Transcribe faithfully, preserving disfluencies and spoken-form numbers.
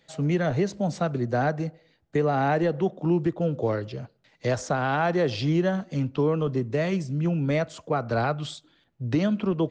assumir a responsabilidade pela área do Clube Concórdia. Essa área gira em torno de dez mil metros quadrados dentro do